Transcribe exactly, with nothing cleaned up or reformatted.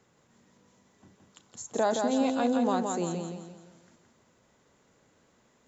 страшные анимации